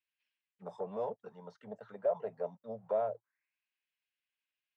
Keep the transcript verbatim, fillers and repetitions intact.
נכון מאוד, אני מסכים איתך לגמרי, גם הוא בא